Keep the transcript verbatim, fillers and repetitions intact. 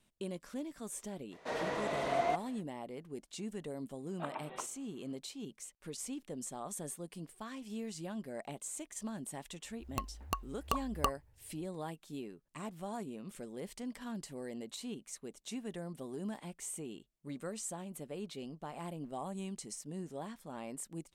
In a clinical study, people that had volume added with Juvederm Voluma X C in the cheeks perceived themselves as looking five years younger at six months after treatment. Look younger, feel like you. Add volume for lift and contour in the cheeks with Juvederm Voluma X C. Reverse signs of aging by adding volume to smooth laugh lines with